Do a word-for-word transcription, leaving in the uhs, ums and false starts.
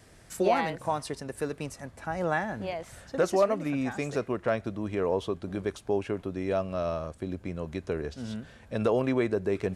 foreign yes. concerts in the Philippines and Thailand. Yes. So that's one really of the fantastic. things that we're trying to do here also, to give exposure to the young uh, Filipino guitarists. Mm-hmm. And the only way that they can